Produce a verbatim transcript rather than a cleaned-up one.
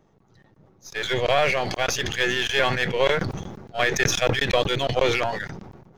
Ses ouvrages, en principe rédigés en hébreu, ont été traduits dans de nombreuses langues.